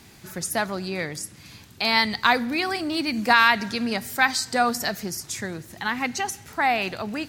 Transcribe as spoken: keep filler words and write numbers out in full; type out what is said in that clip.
for several years. And I really needed God to give me a fresh dose of his truth. And I had just prayed a week